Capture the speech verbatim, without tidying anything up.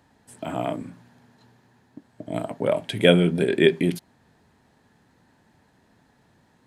um, uh, well, together the, it, it's